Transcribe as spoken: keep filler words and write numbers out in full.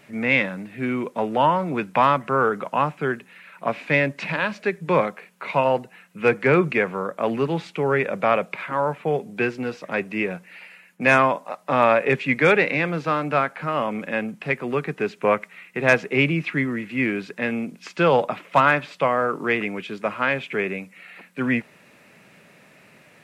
man who, along with Bob Burg, authored a fantastic book called The Go-Giver, a little story about a powerful business idea. Now, uh, if you go to Amazon dot com and take a look at this book, it has eighty-three reviews and still a five-star rating, which is the highest rating. The re-